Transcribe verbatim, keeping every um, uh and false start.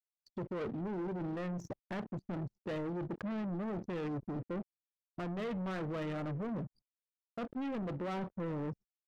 to Fort Meade, and thence, after some stay with the kind military people, I made my way on a horse up here in the Black Hills